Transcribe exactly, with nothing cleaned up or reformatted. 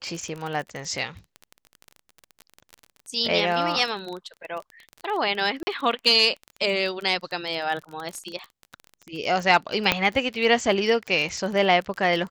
muchísimo la atención. Sí, ni a mí me Pero llama mucho, pero, pero bueno, es mejor que eh, una época medieval, como decía. sí, o sea, imagínate que te hubiera salido que sos de la época de los